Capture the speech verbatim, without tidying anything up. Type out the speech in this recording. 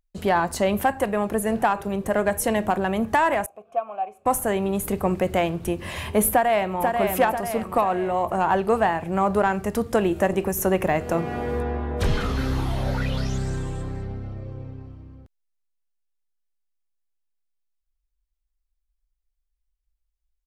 Ci piace, infatti abbiamo presentato un'interrogazione parlamentare, aspettiamo la risposta dei ministri competenti e staremo, staremo col fiato staremo, sul collo eh, al governo durante tutto l'iter di questo decreto.